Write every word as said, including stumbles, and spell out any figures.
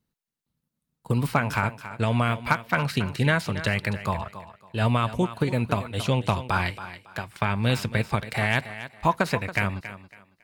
คุณผู้ฟังครับเรามาพักฟังสิ่งที่น่าสนใจกันก่อนแล้วมาพูดคุยกันต่อในช่วงต่อไปกับ Farmer Space Podcast เพราะเกษตรกรรม